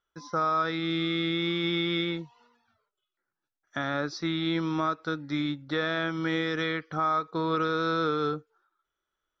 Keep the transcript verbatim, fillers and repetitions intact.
ਸਾਈ। ਐਸੀ ਮਤ ਦੀਜੈ ਮੇਰੇ ਠਾਕੁਰ,